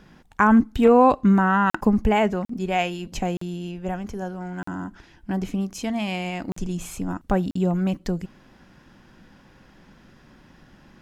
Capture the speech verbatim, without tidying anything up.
ampio ma completo, direi, ci hai veramente dato una, una definizione utilissima. Poi io ammetto che